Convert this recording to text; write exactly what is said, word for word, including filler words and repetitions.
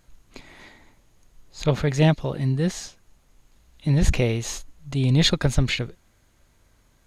So for example, in this in this case, the initial consumption of